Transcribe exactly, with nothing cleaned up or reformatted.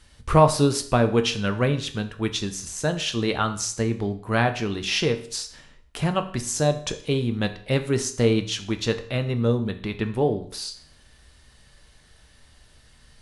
process by which an arrangement which is essentially unstable gradually shifts cannot be said to aim at every stage which at any moment it involves.